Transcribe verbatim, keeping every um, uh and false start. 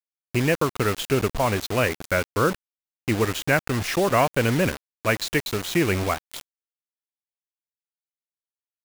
He never could have stood upon his legs, that bird. He would have snapped them short off in a minute, like sticks of sealing wax.